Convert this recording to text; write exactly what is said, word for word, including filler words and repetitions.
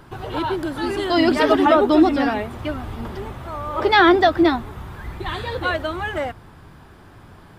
에이핑크 순실. 너 역시 너 너무 잘. 그냥 앉아 그냥. 아 너무 멀래.